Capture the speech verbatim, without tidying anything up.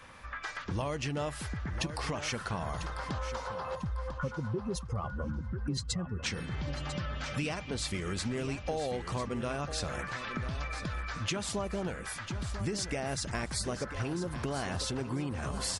Large enough to crush a car. But the biggest problem is temperature. The atmosphere is nearly all carbon dioxide. Just like on Earth, this gas acts like a pane of glass in a greenhouse.